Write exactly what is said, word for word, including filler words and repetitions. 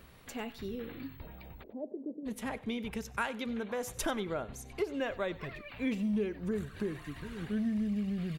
attack you. Patrick doesn't attack me because I give him the best tummy rubs. Isn't that right, Patrick? Isn't that right, Patrick?